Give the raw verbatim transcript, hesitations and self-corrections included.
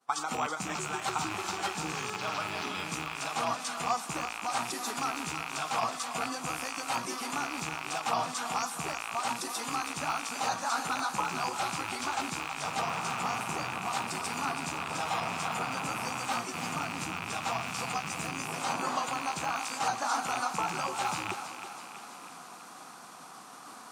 And the boy reflects like a the one you need, the boy. Half step man, chichi man, the boy. When you go say you not the man, the boy. Half step man, chichi man, dance with a dance and a fan out a pretty man, the boy. Half step man, chichi man, the boy. When you go say you not the man, the boy. Somebody tell me say you number one a dance with a dance and a fan out a